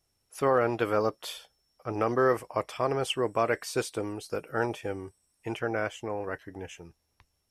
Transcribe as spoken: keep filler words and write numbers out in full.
Thoren developed a number of autonomous robotic systems that earned him international recognition.